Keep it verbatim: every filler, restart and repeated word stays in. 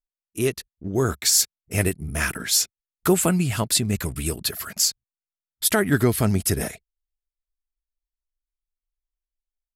It works, and it matters. GoFundMe helps you make a real difference. Start your GoFundMe today.